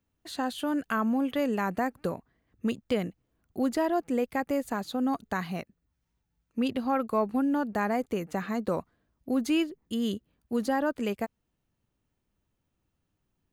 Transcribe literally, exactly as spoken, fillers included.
ᱥᱟᱥᱚᱱ ᱟᱢᱚᱞ ᱨᱮ ᱞᱟᱫᱟᱠᱷ ᱫᱚ ᱢᱤᱫᱴᱟᱝ ᱩᱡᱟᱨᱚᱛ ᱞᱮᱠᱟᱛᱮ ᱥᱟᱥᱚᱱᱚᱜ ᱛᱟᱦᱮᱸᱫ, ᱢᱤᱫᱦᱚᱲ ᱜᱚᱵᱷᱚᱨᱱᱚᱨ ᱫᱟᱨᱟᱭᱛᱮ ᱡᱟᱦᱟᱸᱭ ᱫᱚ ᱩᱡᱤᱨᱼ ᱤ ᱩᱡᱟᱨᱚᱛ ᱞᱮᱠᱟᱛᱮ